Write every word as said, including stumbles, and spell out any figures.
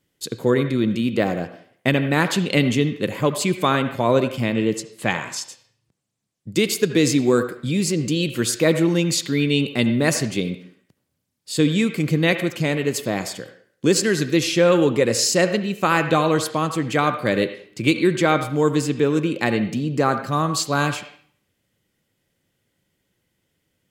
according to Indeed data, and a matching engine that helps you find quality candidates fast. Ditch the busy work. Use Indeed for scheduling, screening, and messaging so you can connect with candidates faster. Listeners of this show will get a seventy-five dollars sponsored job credit to get your jobs more visibility at Indeed.com slash